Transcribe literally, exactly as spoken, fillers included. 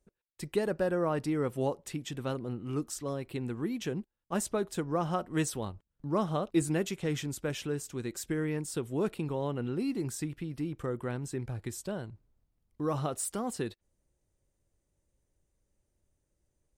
To get a better idea of what teacher development looks like in the region, I spoke to Rahat Rizwan. Rahat is an education specialist with experience of working on and leading C P D programs in Pakistan. Rahat started